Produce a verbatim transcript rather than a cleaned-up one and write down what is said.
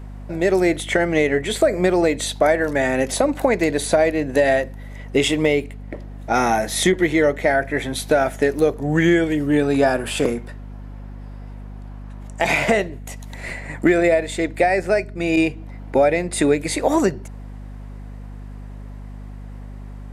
Middle-aged Terminator, just like middle-aged Spider-Man, at some point they decided that they should make uh, superhero characters and stuff that look really, really out of shape. And really out of shape guys like me bought into it. You see all the